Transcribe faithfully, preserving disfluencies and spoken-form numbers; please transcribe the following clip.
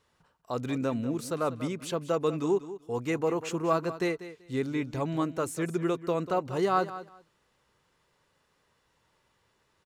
ಅದ್ರಿಂದ ಮೂರ್ಸಲ ಬೀಪ್ ಶಬ್ದ ಬಂದು ಹೊಗೆ ಬರೋಕ್ ಶುರು ಆಗತ್ತೆ. ಎಲ್ಲಿ ಢಮ್ ಅಂತ ಸಿಡ್ದ್ ಬಿಡತ್ತೋ ಅಂತ ಭಯ ಆಗ್...